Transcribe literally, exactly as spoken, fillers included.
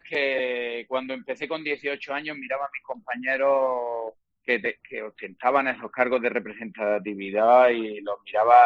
que cuando empecé con dieciocho años miraba a mis compañeros que, te, que ostentaban esos cargos de representatividad y los miraba